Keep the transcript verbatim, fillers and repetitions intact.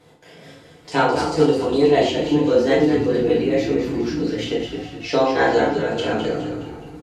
تماس تلفنی رشیدی با زنی که مدلی رو به فروش گذاشته. شام ندارم دارم کم کم